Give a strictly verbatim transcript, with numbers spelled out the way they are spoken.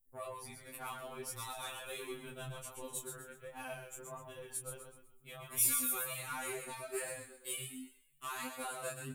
Well, it seems the Cowboys not like they would have been that much closer if they had Trevon Diggs, but, you know, I, I thought that